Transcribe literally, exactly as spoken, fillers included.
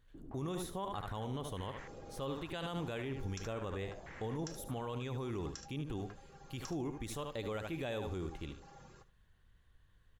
ঊনৈছশ আঠাৱন্ন চনত চলতী কা নাম গাড়ীৰ ভূমিকাৰ বাবে অনুপ স্মৰণীয় হৈ ৰ'ল, কিন্তু কিশোৰ পিছত এগৰাকী গায়ক হৈ উঠিল।